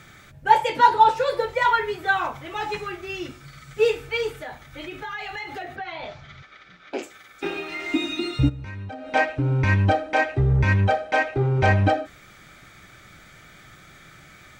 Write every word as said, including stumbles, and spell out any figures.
Bah c'est pas grand chose de bien reluisant, c'est moi qui vous le dis. Fils-fils, c'est du pareil au même que le père.